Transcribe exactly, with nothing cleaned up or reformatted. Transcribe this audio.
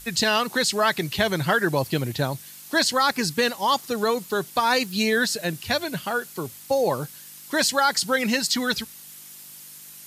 to town. Chris Rock and Kevin Hart are both coming to town. Chris Rock has been off the road for five years and Kevin Hart for four. Chris Rock's bringing his tour through